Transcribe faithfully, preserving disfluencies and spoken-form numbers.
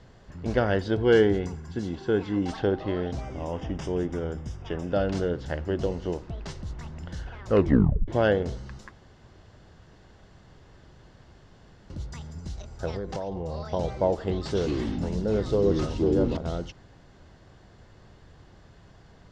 应该还是会自己设计车贴，然后去做一个简单的彩绘动作。那我这块还会包膜，帮我包黑色的。我们那个时候有想说要把它